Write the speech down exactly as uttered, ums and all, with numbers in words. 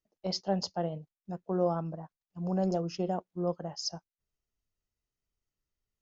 És transparent, de color ambre i amb una lleugera olor grassa.